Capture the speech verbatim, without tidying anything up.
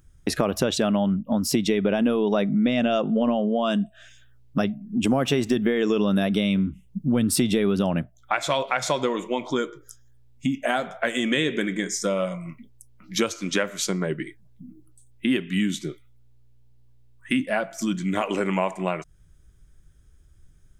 he's caught a touchdown on on C J, but I know like man up, one-on-one, like Ja'Marr Chase did very little in that game when C J was on him. I saw I saw there was one clip. He It may have been against um, Justin Jefferson maybe. He abused him. He absolutely did not let him off the line.